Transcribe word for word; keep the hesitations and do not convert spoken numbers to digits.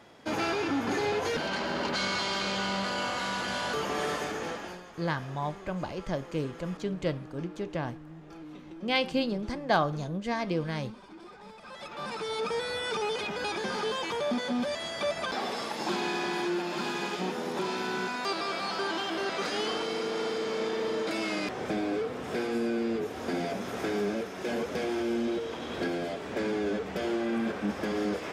là một trong bảy thời kỳ trong chương trình của Đức Chúa Trời. Ngay khi những thánh đồ nhận ra điều này,